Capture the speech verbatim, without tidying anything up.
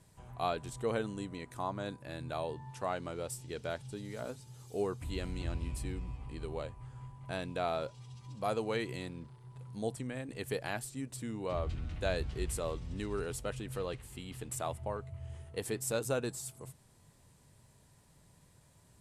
uh, just go ahead and leave me a comment, and I'll try my best to get back to you guys, or P M me on YouTube, either way. And uh, by the way, in Multiman, if it asks you to um, that it's a newer, especially for like Thief and South Park, if it says that it's